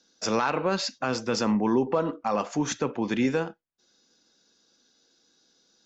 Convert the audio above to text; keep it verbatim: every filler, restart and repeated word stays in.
Les larves es desenvolupen a la fusta podrida.